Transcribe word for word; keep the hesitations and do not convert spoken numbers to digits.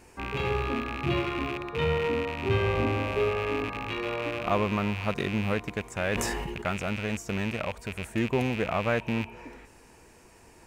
Aber man hat eben in heutiger Zeit ganz andere Instrumente auch zur Verfügung. Wir arbeiten